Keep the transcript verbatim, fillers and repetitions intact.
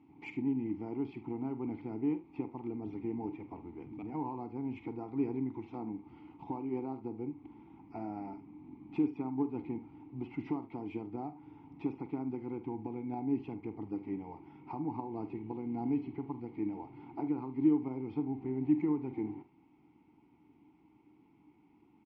پشکنینی ڤایرۆسی کۆرۆنای بۆ نەکراوێ تێپەڕ لە مەرزەکەیمەوە تێپەڕ ببێت بەناو هەوڵاتیانێک کە داخلی هەرێمی کوردستان و خواروی عێراق دەبن تێستیان بۆ دەکەین بیست و چوار کاتژێردا تێستەکان دەگەڕێتەوە بەڵێننامەیەکیان پێپڕ دەکەینەوە هەموو هاوڵاتێک بەڵێننامەیەکی پێپڕ دەکەینەوە ئەگەر هەڵگری و ڤایرۆسە بوو پەیوەندی پێوە دەکەین